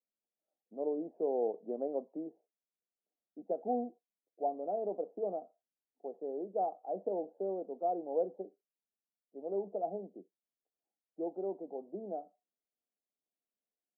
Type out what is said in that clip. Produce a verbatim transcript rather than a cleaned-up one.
No lo hizo Jermaine Ortiz. Y Shakur, cuando nadie lo presiona, pues se dedica a ese boxeo de tocar y moverse que no le gusta a la gente. Yo creo que coordina